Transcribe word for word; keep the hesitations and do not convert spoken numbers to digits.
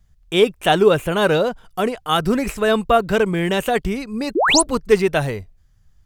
एक चालू असणारं आणि आधुनिक स्वयंपाकघर मिळण्यासाठी मी खूप उत्तेजित आहे.